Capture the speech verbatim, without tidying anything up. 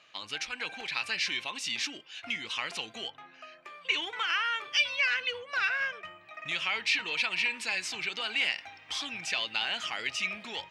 胖子穿着裤衩在水房洗漱，女孩走过，流氓！哎呀，流氓！女孩赤裸上身在宿舍锻炼，碰巧男孩经过。